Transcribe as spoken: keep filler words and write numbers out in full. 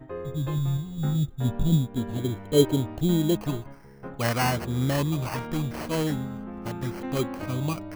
It is a man that repented having spoken too little, whereas many have been sorry that they spoke so much.